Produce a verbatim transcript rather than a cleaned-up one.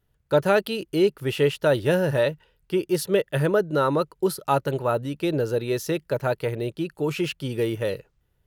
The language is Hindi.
कथा की एक विशेषता यह है, कि इसमें अहमद नामक उस आतंकवादी के नज़रिए से कथा कहने की कोशिश की गई है.